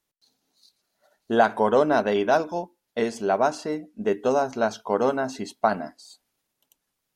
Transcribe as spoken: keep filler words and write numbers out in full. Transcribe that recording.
La corona de Hidalgo es la base de todas las coronas hispanas.